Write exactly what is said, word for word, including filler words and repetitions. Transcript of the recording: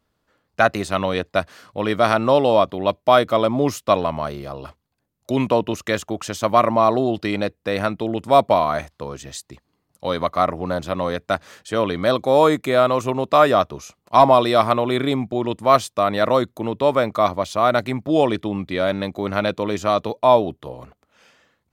Täti sanoi, että oli vähän noloa tulla paikalle mustalla Maijalla. Kuntoutuskeskuksessa varmaan luultiin, ettei hän tullut vapaaehtoisesti. Oiva Karhunen sanoi, että se oli melko oikeaan osunut ajatus. Amaliahan oli rimpuillut vastaan ja roikkunut ovenkahvassa ainakin puoli tuntia ennen kuin hänet oli saatu autoon.